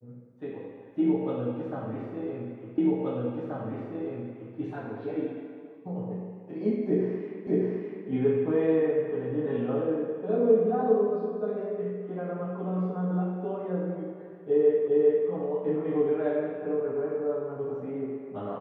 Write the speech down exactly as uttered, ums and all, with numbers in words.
Sí, pues. Sí, pues cuando empieza a morirse, em- sí, pues cuando empieza a morirse, em- empieza a cojear y como triste. Y después se metió en el lore después, pues, y claro, resulta que, es, que era la mascota personal de las Toyas y eh, eh, como el único que realmente lo recuerda, una cosa así. Bueno,